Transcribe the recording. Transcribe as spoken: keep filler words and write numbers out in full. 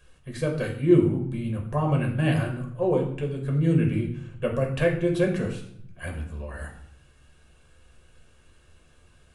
except that you, being a prominent man, owe it to the community to protect its interests," added the lawyer.